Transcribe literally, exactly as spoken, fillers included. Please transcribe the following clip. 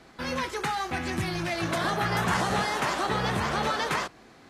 What you want, what you really, really want. I wanna, I wanna, I wanna, I wanna.